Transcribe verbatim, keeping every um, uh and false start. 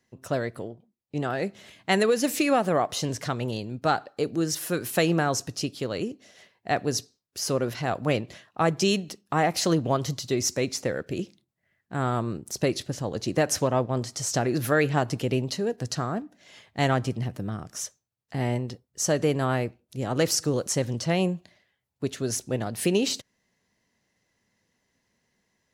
clerical, you know. And there was a few other options coming in, but it was for females particularly. That was sort of how it went. I did – I actually wanted to do speech therapy, um, speech pathology. That's what I wanted to study. It was very hard to get into at the time, and I didn't have the marks. And so then I – yeah, I left school at seventeen, which was when I'd finished.